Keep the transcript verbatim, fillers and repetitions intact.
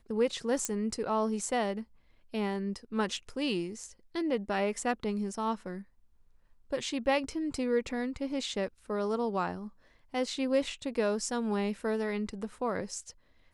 The witch listened to all he said, and, much pleased, ended by accepting his offer. But she begged him to return to his ship for a little while, as she wished to go some way further into the forest,